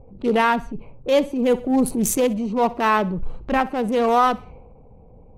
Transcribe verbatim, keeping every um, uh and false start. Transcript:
tirasse esse recurso e ser deslocado para fazer obra